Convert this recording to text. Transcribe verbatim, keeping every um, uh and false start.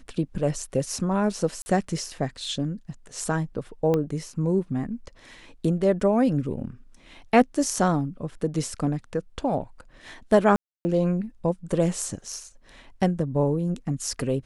repressed their smiles of satisfaction at the sight of all this movement in their drawing room, at the sound of the disconnected talk, the rustling of dresses, and the bowing and scraping